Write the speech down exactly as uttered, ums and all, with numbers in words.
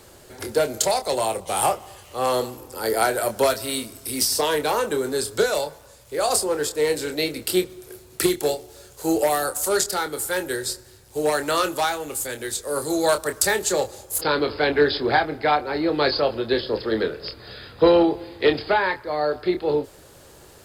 He doesn't talk a lot about, um, I, I, but he, he signed on to in this bill. He also understands there's a need to keep people who are first-time offenders, who are non-violent offenders, or who are potential time offenders who haven't gotten, I yield myself an additional three minutes, who, in fact, are people who